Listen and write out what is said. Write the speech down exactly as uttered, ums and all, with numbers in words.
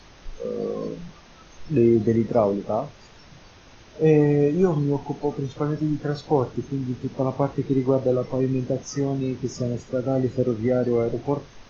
uh, dell'idraulica, e io mi occupo principalmente di trasporti, quindi tutta la parte che riguarda la pavimentazione, che siano stradali, ferroviarie o aeroportuali,